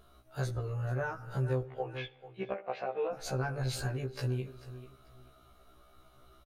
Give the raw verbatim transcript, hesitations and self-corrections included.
es valorarà en deu punts i per passar-la serà necessari obtenir